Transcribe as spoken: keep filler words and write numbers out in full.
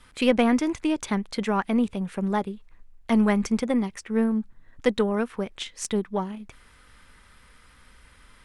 She abandoned the attempt to draw anything from Letty, and went into the next room, the door of which stood wide.